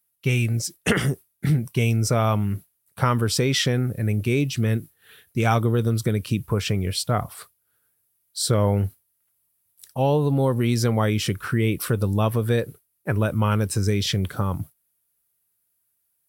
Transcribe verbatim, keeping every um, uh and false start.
gains gains um, conversation and engagement, the algorithm's going to keep pushing your stuff. So all the more reason why you should create for the love of it and let monetization come.